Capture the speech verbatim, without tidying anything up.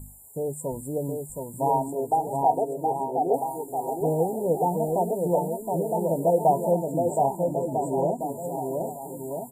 thuê sầu riêng và mười ba hectare đất ruộng lúa nước. Với mười ba hectare đất ruộng, những năm gần đây bà Sơn gần đây bà Sơn trồng lúa.